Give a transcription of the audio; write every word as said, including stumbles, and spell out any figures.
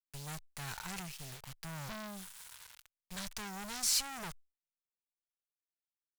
になったある日のことを、また同じような